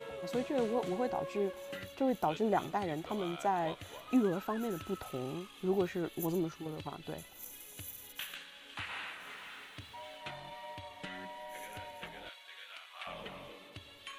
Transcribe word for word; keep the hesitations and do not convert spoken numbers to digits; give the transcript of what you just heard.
所以这个我我会导致，这会导致两代人他们在育儿方面的不同。如果是我这么说的话，对。